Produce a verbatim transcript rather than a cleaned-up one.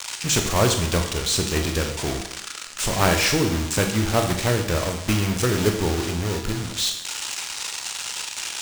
"You surprise me, Doctor," said Lady Delacour, "for I assure you that you have the character of being very liberal in your opinions."